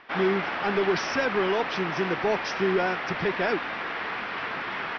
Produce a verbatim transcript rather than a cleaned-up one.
move, and there were several options in the box to uh, to pick out.